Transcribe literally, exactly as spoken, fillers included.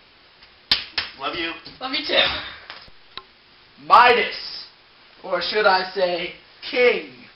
Love you. Love you too. Midas. Or should I say, King.